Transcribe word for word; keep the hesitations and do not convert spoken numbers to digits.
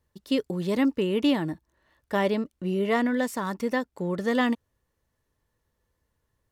ക്ക് ഉയരം പേടിയാണ്, കാര്യം വീഴാനുള്ള സാധ്യത കൂടുതലാണ്.